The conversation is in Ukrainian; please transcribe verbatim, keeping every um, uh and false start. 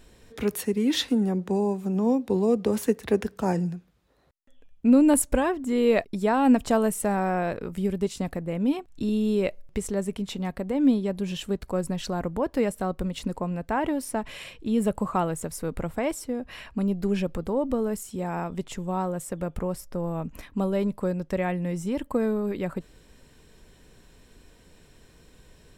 про це рішення, бо воно було досить радикальним. Ну, насправді, я навчалася в юридичній академії, і після закінчення академії я дуже швидко знайшла роботу, я стала помічником нотаріуса і закохалася в свою професію. Мені дуже подобалось, я відчувала себе просто маленькою нотаріальною зіркою. Я хоч...